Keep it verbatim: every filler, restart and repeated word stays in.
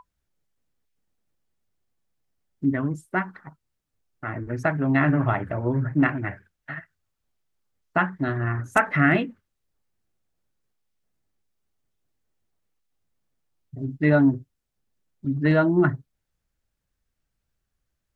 Giống sắc, phải với sắc giống ngã nó hỏi câu nặng này. Sắc là sắc thái, dương dương mà